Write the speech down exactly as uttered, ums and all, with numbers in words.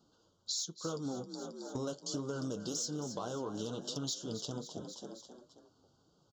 Supramolecular medicinal, bioorganic chemistry, and chemical